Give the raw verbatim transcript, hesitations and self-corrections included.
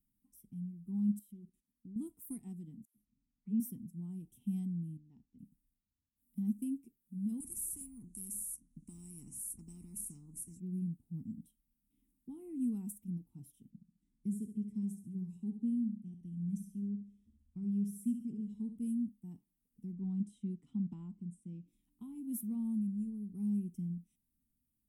and you're going to look for evidence, reasons why it can mean that thing. And I think noticing this bias about ourselves is really important. Why are you asking the question? Is it because you're hoping that they miss you? Are you secretly hoping that they're going to come back and say, I was wrong and you were right? And